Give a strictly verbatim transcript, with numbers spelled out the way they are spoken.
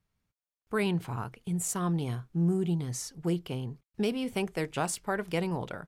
Brain fog, insomnia, moodiness, weight gain. Maybe you think they're just part of getting older.